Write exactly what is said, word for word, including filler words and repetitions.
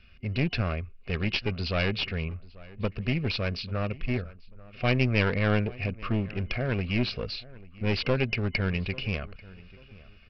In due time, they reached the desired stream, but the beaver signs did not appear. Finding their errand had proved entirely useless, they started to return into camp.